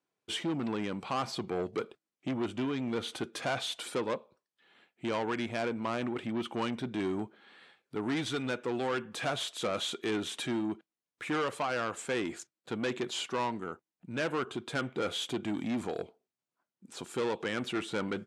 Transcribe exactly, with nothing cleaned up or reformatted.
was humanly impossible, but he was doing this to test Philip. He already had in mind what he was going to do. The reason that the Lord tests us is to purify our faith, to make it stronger, never to tempt us to do evil. So Philip answers him,